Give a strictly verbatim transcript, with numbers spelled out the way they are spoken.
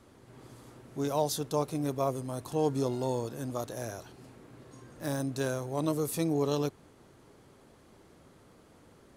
We're also talking about the microbial load in that air. And uh, one of the things we really